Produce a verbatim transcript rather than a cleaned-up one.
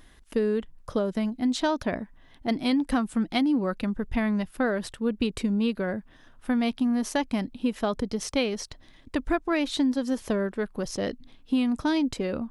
food, clothing, and shelter. An income from any work in preparing the first would be too meager. For making the second, he felt a distaste. The preparations of the third requisite he inclined to.